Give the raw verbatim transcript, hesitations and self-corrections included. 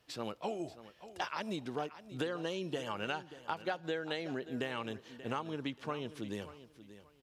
So I went, oh, I need to write their name down. And I, I've got their name written down, and, and I'm going to be praying for them.